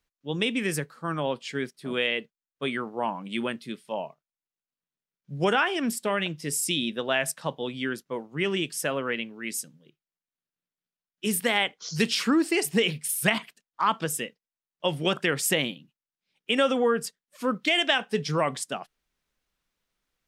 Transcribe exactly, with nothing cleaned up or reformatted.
well, maybe there's a kernel of truth to it, but you're wrong. You went too far. What I am starting to see the last couple years, but really accelerating recently, is that the truth is the exact opposite of what they're saying. In other words, forget about the drug stuff.